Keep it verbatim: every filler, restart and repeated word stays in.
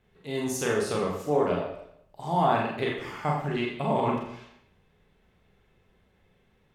in Sarasota, Florida, on a property owned